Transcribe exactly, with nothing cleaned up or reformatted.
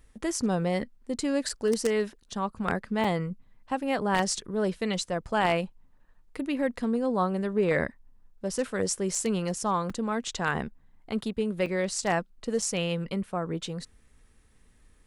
At this moment, the two exclusive Chalkmark men, having at last really finished their play, could be heard coming along in the rear, vociferously singing a song to march time, and keeping vigorous step to the same in far-reaching